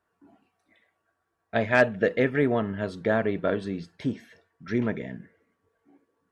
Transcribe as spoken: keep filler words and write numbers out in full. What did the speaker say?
I had the everyone has Gary Bowsey's teeth dream again.